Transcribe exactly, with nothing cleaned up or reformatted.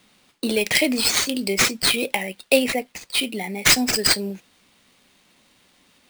Il est très difficile de situer avec exactitude la naissance de ce mouvement.